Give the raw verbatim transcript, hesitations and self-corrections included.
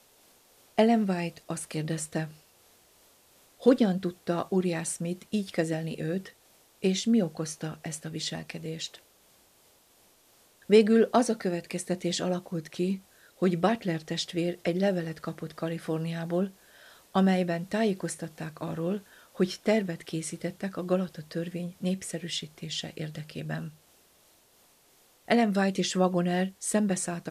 Ellen White azt kérdezte, hogyan tudta Uriah Smith így kezelni őt, és mi okozta ezt a viselkedést. Végül az a következtetés alakult ki, hogy Butler testvér egy levelet kapott Kaliforniából, amelyben tájékoztatták arról, hogy tervet készítettek a Galata törvény népszerűsítése érdekében. Ellen White és Wagoner szembeszálltak